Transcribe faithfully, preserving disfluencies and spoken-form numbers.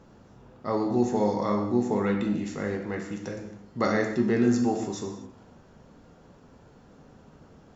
I will go for I will go for riding if I have my free time but I have to balance both also